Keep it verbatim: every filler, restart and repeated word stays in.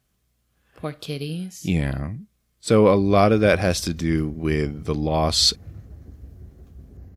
Poor kitties. Yeah. So a lot of that has to do with the loss